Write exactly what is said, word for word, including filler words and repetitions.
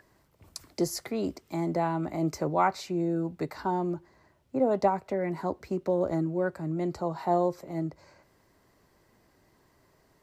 discreet and um, and to watch you become, you know, a doctor and help people and work on mental health and